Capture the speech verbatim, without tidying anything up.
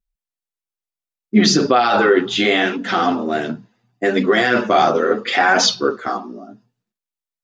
He was the father of Jan Commelin and the grandfather of Caspar Commelin.